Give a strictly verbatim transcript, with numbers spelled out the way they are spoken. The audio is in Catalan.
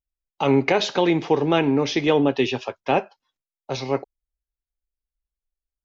En cas que l'informant no sigui el mateix afectat, es recull